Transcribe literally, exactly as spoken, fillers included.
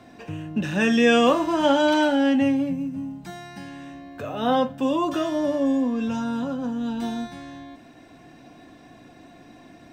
ढल्योवाने कापू गौला